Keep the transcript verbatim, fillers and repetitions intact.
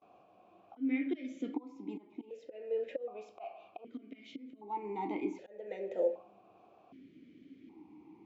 America is supposed to be the place where mutual respect and compassion for one another is fundamental.